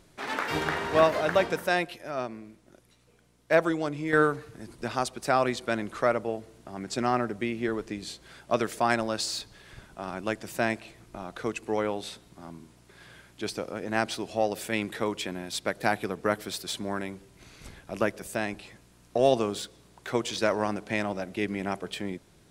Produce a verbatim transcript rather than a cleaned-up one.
Well, I'd like to thank um, everyone here. The hospitality's been incredible. Um, it's an honor to be here with these other finalists. Uh, I'd like to thank uh, Coach Broyles, um, just a, an absolute Hall of Fame coach and a spectacular breakfast this morning. I'd like to thank all those coaches that were on the panel that gave me an opportunity